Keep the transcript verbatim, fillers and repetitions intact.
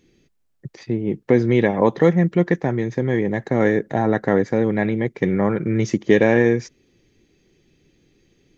Sí, pues mira, otro ejemplo que también se me viene a, cabe- a la cabeza de un anime que no ni siquiera es